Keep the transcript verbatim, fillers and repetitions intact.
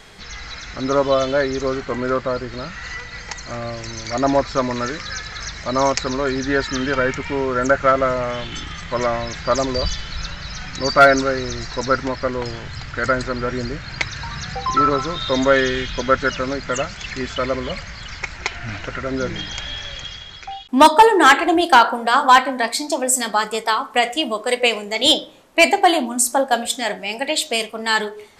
అందులో భాగంగా ఈరోజు తొమ్మిదవ తారీఖున వన మహోత్సవం ఉన్నది. వన మహోత్సవంలో ఈజీఎస్ నుండి రైతుకు రెండు ఎకరాల పొల స్థలంలో నూట ఎనభై కొబ్బరి మొక్కలు కేటాయించడం జరిగింది. ఈరోజు తొంభై కొబ్బరి చెట్లను ఇక్కడ ఈ స్థలంలో పెట్టడం జరిగింది. మొక్కలు నాటడమే కాకుండా వాటిని రక్షించవలసిన బాధ్యత ప్రతి ఒక్కరిపై ఉందని పెద్దపల్లి మున్సిపల్ కమిషనర్ వెంకటేష్ పేర్కొన్నారు.